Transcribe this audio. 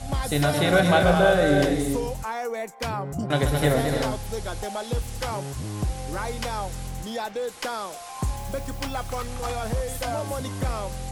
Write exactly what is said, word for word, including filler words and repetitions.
Si no sirves, mátate y... No, que se sirva.